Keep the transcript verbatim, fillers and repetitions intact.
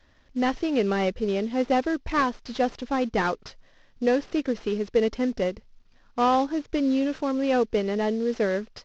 Nothing, in my opinion, has ever passed to justify doubt. No secrecy has been attempted. All has been uniformly open and unreserved.